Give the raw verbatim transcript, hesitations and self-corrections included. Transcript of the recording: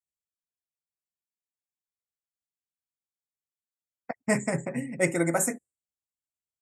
Es que lo que pasa es